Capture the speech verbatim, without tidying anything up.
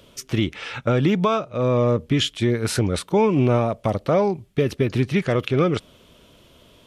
три. Либо э, пишите смс-ку на портал пять пять три три, короткий номер.